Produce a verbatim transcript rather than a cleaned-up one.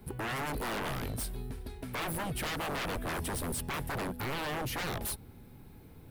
Spirit Airlines. Every travel letter purchase inspected in our own shops.